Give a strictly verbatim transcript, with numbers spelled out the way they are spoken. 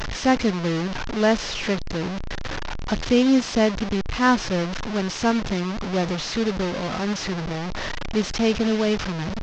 Secondly, less strictly, a thing is said to be passive when something, whether suitable or unsuitable, is taken away from it.